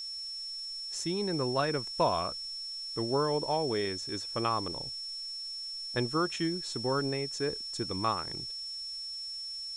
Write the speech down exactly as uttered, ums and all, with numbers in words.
Seen in the light of thought, the world always is phenomenal, and virtue subordinates it to the mind.